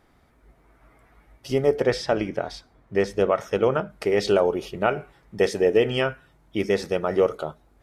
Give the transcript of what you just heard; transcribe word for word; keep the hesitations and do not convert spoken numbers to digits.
Tiene tres salidas: desde Barcelona, que es la original, desde Dénia y desde Mallorca.